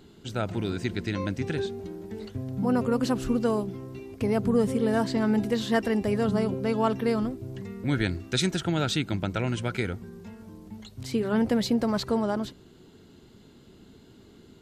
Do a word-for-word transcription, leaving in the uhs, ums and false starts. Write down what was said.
Da apuro decir que tienen veintitrés. Bueno, creo que es absurdo que dé apuro decirle edad, sean veintitrés o sea treinta y dos, da, da igual, creo, ¿no? Muy bien. ¿Te sientes cómoda así, con pantalones vaquero? Sí, realmente me siento más cómoda, no sé.